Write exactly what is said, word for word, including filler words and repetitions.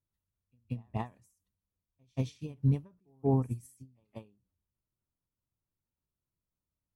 embarrassed, as she had never before received aid.